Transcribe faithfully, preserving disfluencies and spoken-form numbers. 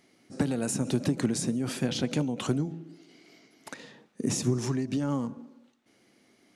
Appel à la sainteté que le Seigneur fait à chacun d'entre nous. Et si vous le voulez bien,